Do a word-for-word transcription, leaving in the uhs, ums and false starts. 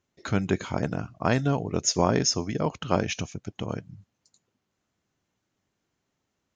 könnte keiner, einer oder zwei sowie auch drei Stoffe bedeuten.